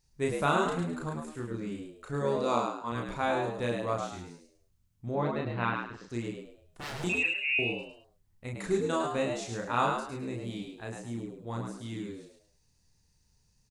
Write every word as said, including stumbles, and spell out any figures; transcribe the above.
They found him comfortably curled up on a pile of dead rushes, more than half asleep. He was old, and could not venture out in the heat as he once used.